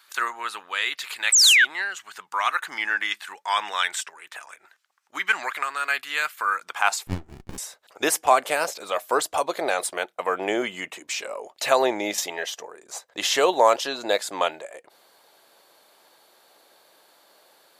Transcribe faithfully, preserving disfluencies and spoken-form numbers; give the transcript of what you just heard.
there was a way to connect seniors with a broader community through online storytelling. We've been working on that idea for the past few weeks. This podcast is our first public announcement of our new YouTube show, Telling These Senior Stories. The show launches next Monday.